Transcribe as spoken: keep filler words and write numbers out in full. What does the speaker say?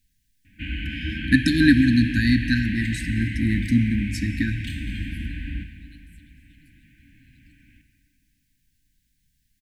انت قول لي برضه انت ايه بتلعب ايه مستويات ايه تورنمنتس ايه كده.